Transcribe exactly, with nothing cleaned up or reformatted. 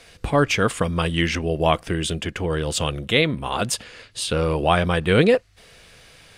departure from my usual walkthroughs and tutorials on game mods. So why am I doing it?